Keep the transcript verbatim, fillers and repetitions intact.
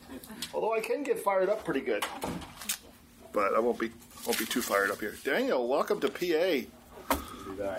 Although I can get fired up pretty good. But I won't be won't be too fired up here. Daniel, welcome to P A.